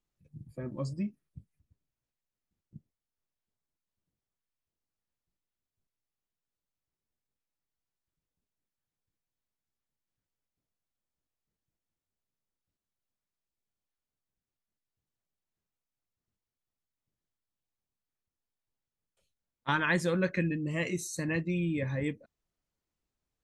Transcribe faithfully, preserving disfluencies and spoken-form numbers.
فاهم قصدي؟ انا عايز اقول لك ان النهائي السنه دي هيبقى